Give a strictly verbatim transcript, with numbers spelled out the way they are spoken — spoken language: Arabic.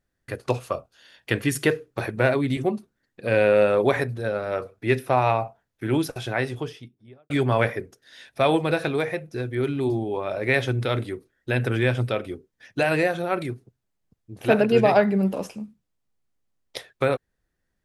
كانت تحفه. كان في سكيت بحبها قوي ليهم. آه واحد آه بيدفع فلوس عشان عايز يخش يارجيو مع واحد. فاول ما دخل واحد آه، بيقول له آه، جاي عشان تارجيو. لا انت مش جاي عشان تارجيو. لا انا جاي عشان ارجيو. لا فده انت مش بيبقى جاي. argument اصلا.